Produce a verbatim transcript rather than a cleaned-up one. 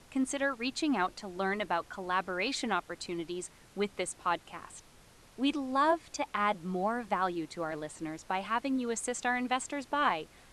consider reaching out to learn about collaboration opportunities with this podcast. We'd love to add more value to our listeners by having you assist our investors by